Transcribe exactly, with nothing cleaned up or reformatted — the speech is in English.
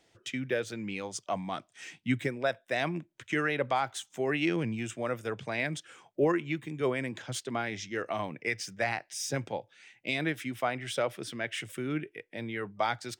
two dozen meals a month. You can let them curate a box for you and use one of their plans, or you can go in and customize your own. It's that simple. And if you find yourself with some extra food and your box is